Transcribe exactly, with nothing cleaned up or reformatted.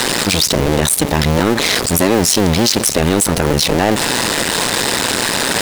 jusqu'à l'université Paris un. Vous avez aussi une riche expérience internationale.